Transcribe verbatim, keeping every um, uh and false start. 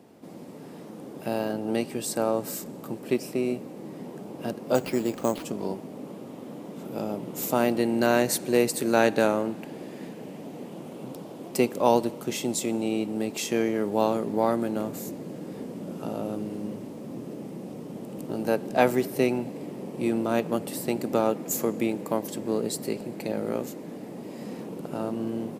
and make yourself completely and utterly comfortable. Um, find a nice place to lie down. Take all the cushions you need. Make sure you're war- warm enough. Um, and that everything you might want to think about for being comfortable is taken care of. Um,